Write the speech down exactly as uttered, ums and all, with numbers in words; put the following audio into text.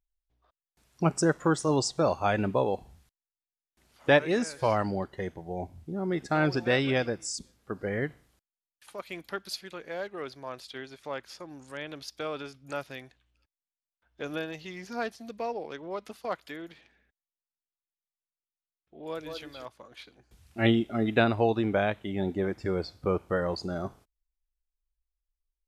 What's their first level spell? Hide in a bubble. That is far more capable. You know how many times a day you have that prepared? Fucking purposefully like aggro's monsters if like some random spell does nothing. And then he hides in the bubble. Like what the fuck, dude? What, what is your is malfunction? Are you are you done holding back? Are you gonna give it to us with both barrels now?